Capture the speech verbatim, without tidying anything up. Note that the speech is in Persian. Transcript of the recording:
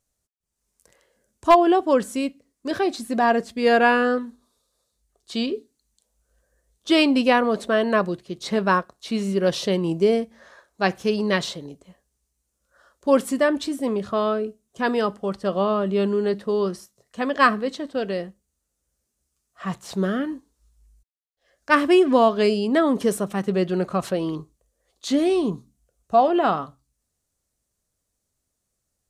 پائولا پرسید میخوای چیزی برات بیارم؟ چی؟ جین دیگر مطمئن نبود که چه وقت چیزی را شنیده و کی نشنیده. پرسیدم چیزی میخوای؟ کمی آب پرتقال یا نون توست؟ کمی قهوه چطوره؟ حتما. قهوه واقعی، نه اون کثافت بدون کافئین. جین، پائولا.